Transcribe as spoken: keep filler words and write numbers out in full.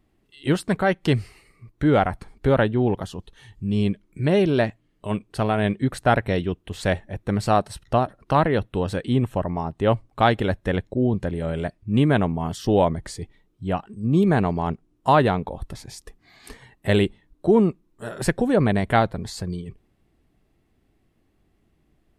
just ne kaikki pyörät, pyöräjulkaisut, niin meille on sellainen yksi tärkeä juttu se, että me saataisiin tar- tarjottua se informaatio kaikille teille kuuntelijoille nimenomaan suomeksi ja nimenomaan ajankohtaisesti. Eli kun se kuvio menee käytännössä niin,